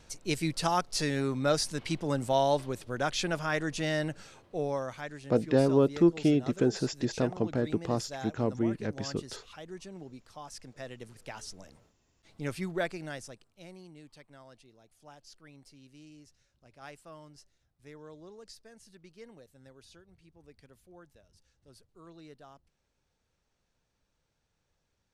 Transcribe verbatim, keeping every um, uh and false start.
If you talk to most of the people involved with production of hydrogen or hydrogen but fuel there cell were two key differences others, this time compared to past recovery episodes. Hydrogen will be cost competitive with gasoline. You know, if you recognize like any new technology like flat screen T Vs, like iPhones, they were a little expensive to begin with, and there were certain people that could afford those, those early adopters.